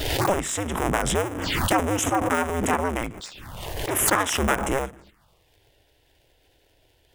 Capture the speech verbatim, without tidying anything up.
parecida com o Brasil, que alguns procuravam internamente. É fácil bater